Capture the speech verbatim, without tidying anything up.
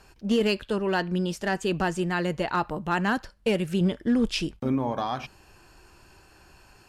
Directorul Administrației Bazinale de Apă Banat, Ervin Luci. În oraș